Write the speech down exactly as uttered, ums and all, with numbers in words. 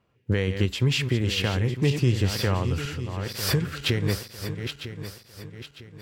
ve geçmiş bir işaret neticesi alır. Sırf cennet